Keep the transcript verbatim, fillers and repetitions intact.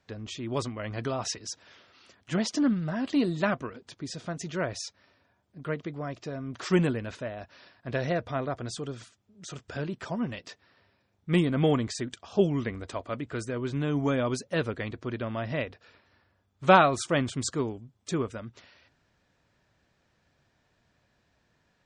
and she wasn't wearing her glasses, dressed in a madly elaborate piece of fancy dress, a great big white um, crinoline affair, and her hair piled up in a sort of sort of pearly coronet. Me in a morning suit holding the topper because there was no way I was ever going to put it on my head. Val's friends from school, two of them.